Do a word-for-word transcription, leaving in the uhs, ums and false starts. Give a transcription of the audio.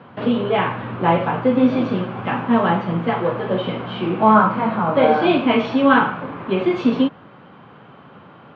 力量来把这件事情赶快完成在我这个选区。哇，太好了！对，所以才希望也是齐心。